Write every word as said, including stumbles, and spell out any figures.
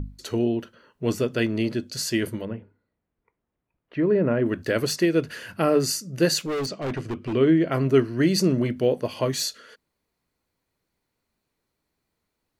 told was that they needed to save money. Julie and I were devastated, as this was out of the blue, and the reason we bought the house